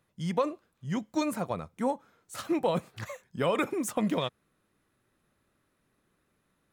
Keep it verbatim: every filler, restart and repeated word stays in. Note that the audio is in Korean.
이 번 육군사관학교, 삼 번 여름성경학교.